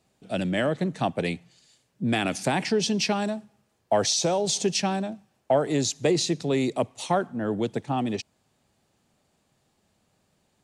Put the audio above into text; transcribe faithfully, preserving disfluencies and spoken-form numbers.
An American company manufactures in China, or sells to China, or is basically a partner with the communist